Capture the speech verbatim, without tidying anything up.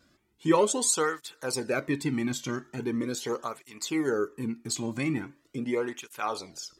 He also served as a deputy minister and the Minister of Interior in Slovenia in the early two thousands.